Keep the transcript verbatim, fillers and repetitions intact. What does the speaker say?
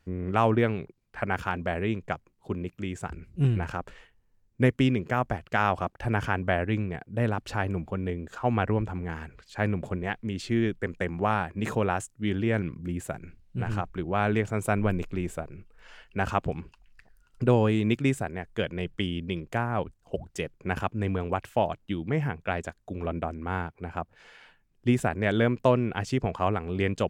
เล่าเรื่องธนาคารแบริ่งกับคุณนิกลีสันนะครับในปีหนึ่งเก้าแปดเก้าครับธนาคารแบริ่งเนี่ยได้รับชายหนุ่มคนหนึ่งเข้ามาร่วมทำงานชายหนุ่มคนนี้มีชื่อเต็มๆว่านิโคลัสวิลเลียมลีสันนะครับหรือว่าเรียกสั้นๆว่านิกลีสันนะครับผมโดยนิกลีสันเนี่ยเกิดในปีหนึ่งเก้าหกเจ็ดนะครับในเมืองวัตฟอร์ดอยู่ไม่ห่างไกลจากกรุงลอนดอนมากนะครับลีสันเนี่ยเริ่มต้นอาชีพของเขาหลังเรียนจบ